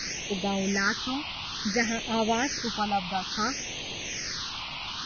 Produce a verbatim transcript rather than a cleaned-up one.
गाउँ लाचौँ जहाँ आवास उपलब्ध छ।